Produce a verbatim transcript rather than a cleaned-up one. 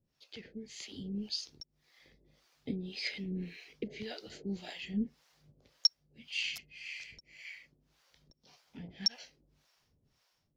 different themes, and you can, if you got the full version, which I have,